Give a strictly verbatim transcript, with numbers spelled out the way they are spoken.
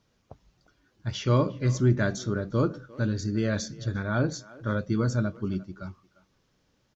Això és veritat sobretot de les idees generals relatives a la política.